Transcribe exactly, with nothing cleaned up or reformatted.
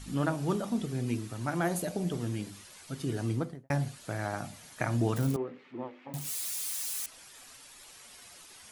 nó đang vốn đã không thuộc về mình và mãi mãi sẽ không thuộc về mình. Nó chỉ là mình mất thời gian và càng buồn hơn thôi, đúng không?